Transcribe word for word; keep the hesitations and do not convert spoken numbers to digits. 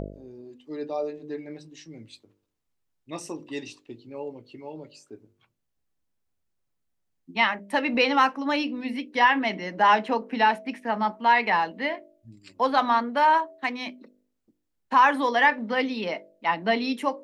Ee, öyle daha önce derinlemesi düşünmemiştim. Nasıl gelişti peki? Ne olmak, kime olmak istedin? Yani tabii benim aklıma ilk müzik gelmedi. Daha çok plastik sanatlar geldi. Hmm. O zaman da hani tarz olarak Dali'yi, yani Dali'yi çok